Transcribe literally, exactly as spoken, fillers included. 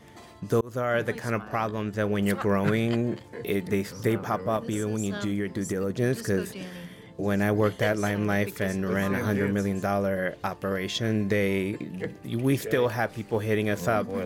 Those are the kind of problems that when you're growing, it, they they pop up even when you do your due diligence. Because when I worked at Lime Life and ran a one hundred million dollars operation, they we still have people hitting us up